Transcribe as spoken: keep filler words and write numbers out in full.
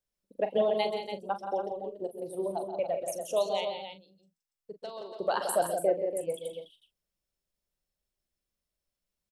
احنا قلنا دي دماغكم تنفذوها وكده، بس ان شاء الله يعني تتطور وتبقى احسن من كده كتير.